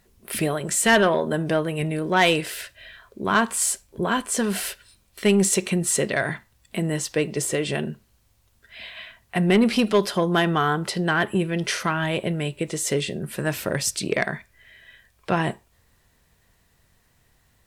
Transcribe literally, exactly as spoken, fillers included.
feeling settled and building a new life. Lots, lots of things to consider in this big decision. And many people told my mom to not even try and make a decision for the first year. But